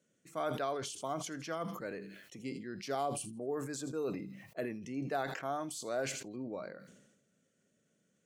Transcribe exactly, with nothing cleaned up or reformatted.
five dollars sponsored job credit to get your jobs more visibility at Indeed.com slash Blue Wire.